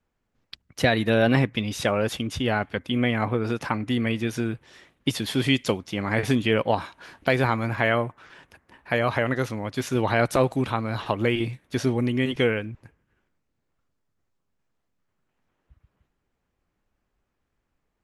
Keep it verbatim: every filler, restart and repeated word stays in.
家里的那些比你小的亲戚啊、表弟妹啊，或者是堂弟妹，就是一起出去走街吗？还是你觉得哇，带着他们还要还要还要那个什么，就是我还要照顾他们，好累，就是我宁愿一个人。